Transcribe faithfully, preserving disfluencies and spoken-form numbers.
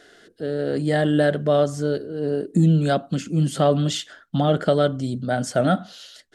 e, yerler, bazı e, ün yapmış, ün salmış markalar diyeyim ben sana.